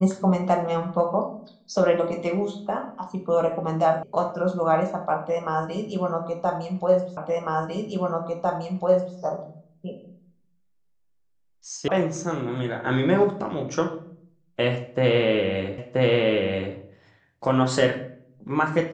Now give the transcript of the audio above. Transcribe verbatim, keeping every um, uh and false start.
Tienes que comentarme un poco sobre lo que te gusta, así puedo recomendar otros lugares aparte de Madrid y bueno, que también puedes visitarte de Madrid y bueno, que también puedes visitar aquí. Sí. Sí, pensando, mira, a mí me gusta mucho este, este, conocer más que